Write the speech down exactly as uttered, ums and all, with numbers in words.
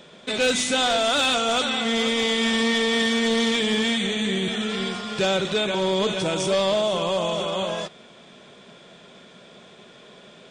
قسم درد مرتضی